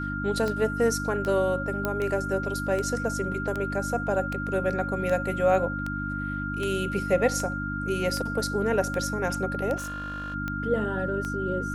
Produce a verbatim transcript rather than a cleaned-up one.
Muchas veces cuando tengo amigas de otros países las invito a mi casa para que prueben la comida que yo hago y viceversa. Y eso pues une a las personas, ¿no crees? Claro, sí, es